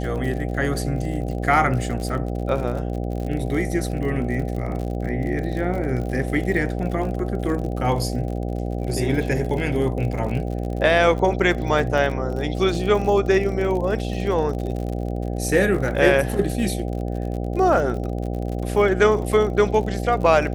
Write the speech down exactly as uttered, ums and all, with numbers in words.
e ele caiu assim de, de cara no chão, sabe? Uhum. Uns dois dias com dor no dente lá. Aí ele já até foi direto comprar um protetor bucal, assim. Inclusive ele até recomendou eu comprar um. É, eu comprei pro Muay Thai, mano. Inclusive eu moldei o meu antes de ontem. Sério, cara? É. Foi difícil? Mano, foi, deu, foi, deu um pouco de trabalho.